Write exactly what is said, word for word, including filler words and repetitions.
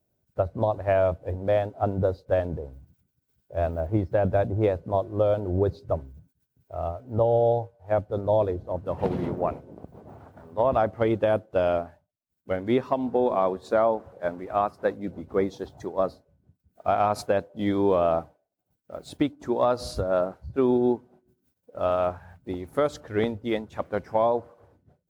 does not have a man understanding. And uh, he said that he has not learned wisdom, uh, nor have the knowledge of the Holy One. Lord, I pray that uh, when we humble ourselves and we ask that you be gracious to us, I ask that you uh, uh, speak to us uh, through uh, the First Corinthians chapter twelve,